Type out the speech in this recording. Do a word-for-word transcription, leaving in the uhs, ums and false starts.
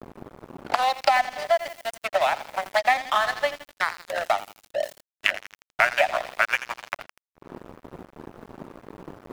Uh, but that is just the last point. Like, I'm honestly not sure about this. I think, yeah. I think